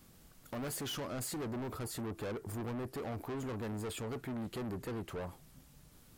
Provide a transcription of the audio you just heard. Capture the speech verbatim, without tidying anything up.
En asséchant ainsi la démocratie locale, vous remettez en cause l'organisation républicaine des territoires.